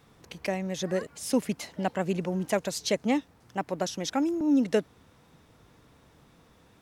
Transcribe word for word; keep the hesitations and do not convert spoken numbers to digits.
Klikają mnie, żeby sufit naprawili, bo mi cały czas cieknie na poddaszu mieszkam i nigdy